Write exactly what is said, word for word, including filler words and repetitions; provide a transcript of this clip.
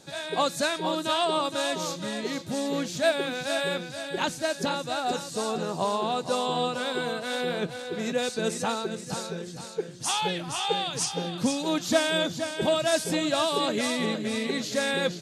آسمونامش میپوشه دست توسل ها داره میره به سمت کوچه پر سیاهی میشه